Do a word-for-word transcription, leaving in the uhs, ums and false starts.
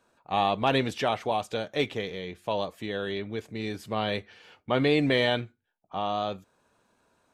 Uh, my name is Josh Wasta, aka Fallout Fieri, and with me is my my main man, uh,